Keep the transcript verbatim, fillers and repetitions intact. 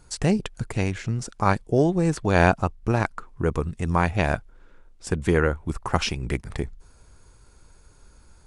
State occasions I always wear a black ribbon in my hair, said Vera with crushing dignity.